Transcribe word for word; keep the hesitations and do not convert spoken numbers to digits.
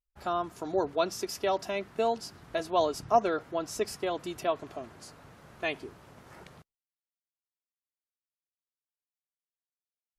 for more one sixth scale tank builds, as well as other one sixth scale detail components. Thank you.